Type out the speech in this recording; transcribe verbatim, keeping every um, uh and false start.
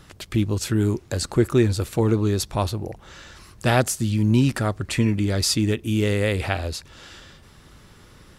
people through as quickly and as affordably as possible. That's the unique opportunity I see that E A A has.